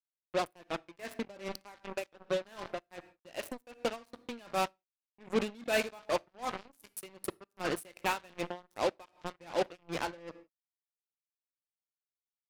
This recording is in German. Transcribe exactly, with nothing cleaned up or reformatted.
du hast halt was gegessen über den Tag hinweg und so, ne? Und das halt diese Essensreste rauszukriegen, aber mir wurde nie beigebracht, auch morgens die Zähne zu putzen, weil ist ja klar, wenn wir morgens aufwachen, haben wir auch irgendwie alle